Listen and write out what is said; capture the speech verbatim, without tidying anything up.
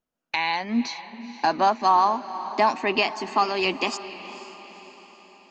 And, above all, don't forget to follow your destiny.